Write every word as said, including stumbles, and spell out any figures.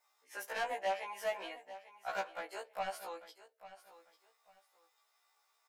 Со стороны даже незаметно, а как пойдет по осоке.